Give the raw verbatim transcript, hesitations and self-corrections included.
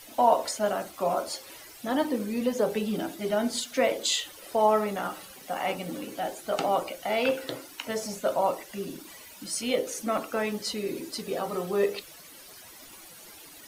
arcs that I've got, none of the rulers are big enough. They don't stretch far enough diagonally. That's the arc A, this is the arc B. You see, it's not going to, to be able to work.